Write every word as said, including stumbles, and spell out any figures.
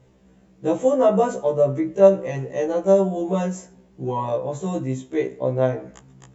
The phone numbers of the victim and another woman's were also displayed online